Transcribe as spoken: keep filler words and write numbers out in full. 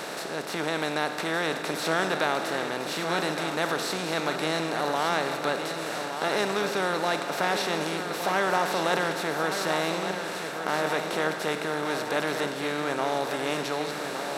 to him in that period, concerned about him, and she would indeed never see him again alive. But in Luther-like fashion, he fired off a letter to her saying, I have a caretaker who is better than you and all the angels.